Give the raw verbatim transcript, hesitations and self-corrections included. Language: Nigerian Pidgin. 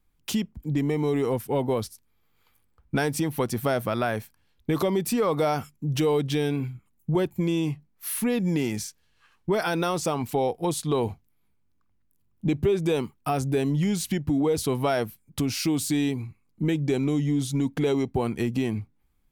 keep the memory of August nineteen forty-five alive. The committee oga Georgian Whitney Friednes wey announce am for Oslo. They praise them as them use people wey survive to show say make them no use nuclear weapon again.